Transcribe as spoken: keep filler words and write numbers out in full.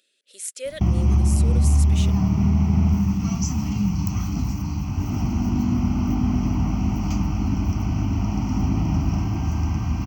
He stared at me with a sort of suspicion.